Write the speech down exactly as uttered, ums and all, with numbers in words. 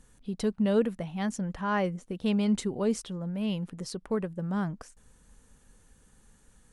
He took note of the handsome tithes that came into Oyster-le-Main for the support of the monks.